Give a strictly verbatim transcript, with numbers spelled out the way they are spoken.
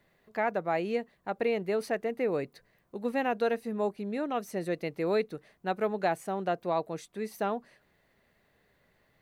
da Bahia apreendeu setenta e oito. O governador afirmou que em mil novecentos e oitenta e oito, na promulgação da atual Constituição,